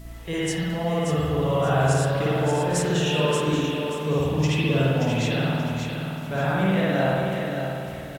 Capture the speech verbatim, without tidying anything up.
اعتماد به خدا است که باعث شادی و خوشی در ما میشود و همین علت